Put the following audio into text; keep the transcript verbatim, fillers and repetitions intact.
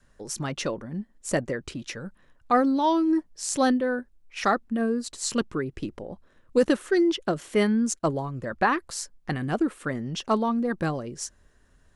"My children," said their teacher, "are long, slender, sharp-nosed, slippery people, with a fringe of fins along their backs and another fringe along their bellies."